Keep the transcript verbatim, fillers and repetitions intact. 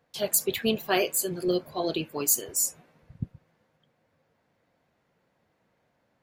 Text between fights and the low quality voices.